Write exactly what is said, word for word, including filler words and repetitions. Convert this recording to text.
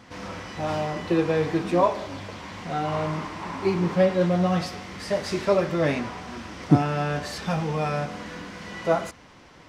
Uh, did a very good job. Um, even painted them a nice, sexy colour green. Uh, so uh, that's